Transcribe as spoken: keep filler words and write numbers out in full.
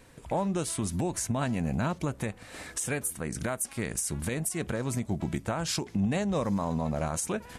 Onda su zbog smanjene naplate sredstva iz gradske subvencije prevozniku gubitašu nenormalno narasle,